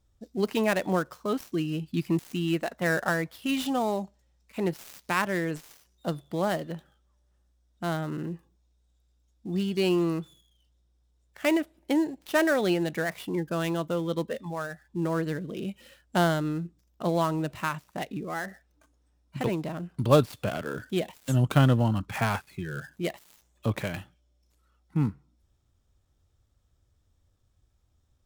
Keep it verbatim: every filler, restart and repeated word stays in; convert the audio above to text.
Looking at it more closely, you can see that there are occasional kind of spatters of blood, um, leading kind of in generally in the direction you're going, although a little bit more northerly, um, along the path that you are heading down. Blood spatter. Yes. And I'm kind of on a path here. Yes. Okay. Hmm.